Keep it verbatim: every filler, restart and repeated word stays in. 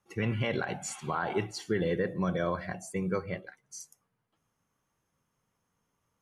twin headlights, while its related model had single headlights.